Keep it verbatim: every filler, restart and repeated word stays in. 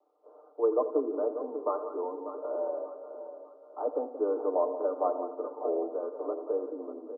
Wait, luckily you mentioned Mac Jones. Uh, I think the, the long-term value is going to hold there. So let's say the